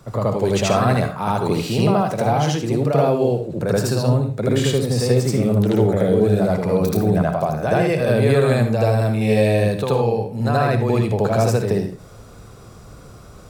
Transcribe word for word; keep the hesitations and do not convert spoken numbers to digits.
ako povećanja, ako ih ima, tražiti upravo u predsezoni, prvih šest mjeseci i onom drugom kraju godine, dakle od rujna pa dalje. Vjerujem da nam je to najbolji pokazatelj